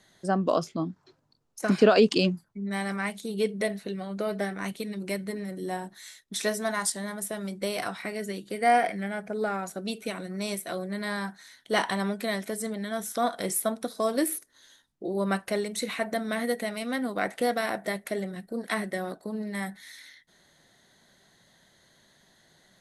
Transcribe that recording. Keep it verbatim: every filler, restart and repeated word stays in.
ذنب اصلا. انت صح. رأيك ايه؟ ان انا معاكي جدا في الموضوع ده، معاكي ان بجد ان ال- مش لازم أنا عشان انا مثلا متضايقه او حاجه زي كده ان انا اطلع عصبيتي على الناس، او ان انا لا، انا ممكن التزم ان انا الص- الصمت خالص وما اتكلمش لحد ما اهدى تماما، وبعد كده بقى ابدا اتكلم، هكون اهدى وهكون